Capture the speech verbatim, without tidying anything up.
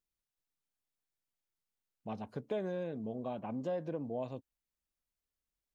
맞아. 그때는 뭔가 남자애들은 모아서